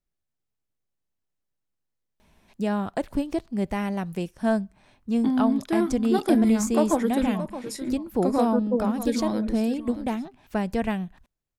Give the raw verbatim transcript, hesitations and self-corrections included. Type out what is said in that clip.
do ít khuyến khích người ta làm việc hơn. Nhưng ừ, ông Anthony Albanese nói rằng chính phủ của ông có chính sách thuế đúng đắn và cho rằng